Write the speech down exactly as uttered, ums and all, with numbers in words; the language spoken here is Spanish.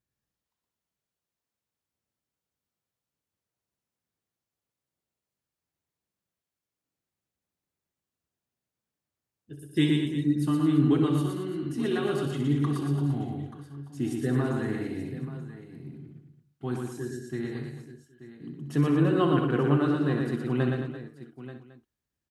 Sí, son, bueno, son, sí, el lago de Xochimilco son como sistemas de, pues, este, se me olvidó el nombre, pero bueno, es donde circulan